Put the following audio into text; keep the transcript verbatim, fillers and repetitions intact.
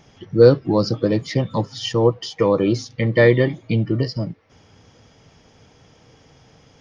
work was a collection of short stories entitled "Into the Sun".